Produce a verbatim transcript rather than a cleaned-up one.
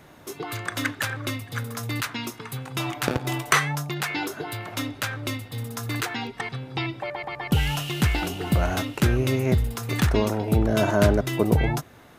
Bakit ito ang hinahanap ko noong